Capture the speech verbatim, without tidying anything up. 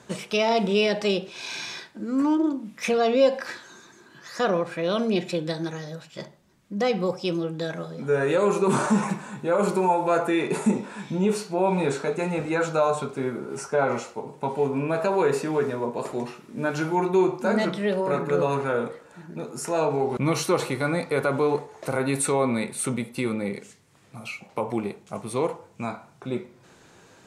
Все одетый. Ну, человек хороший, он мне всегда нравился. Дай Бог ему здоровья. Да, я уже думал, я уже думал, ба, ты не вспомнишь, хотя нет, я ждал, что ты скажешь по, по поводу, на кого я сегодня ба, похож. На Джигурду также продолжаю. Ну, слава Богу. Ну что ж, хиканы, это был традиционный, субъективный наш бабули обзор на клип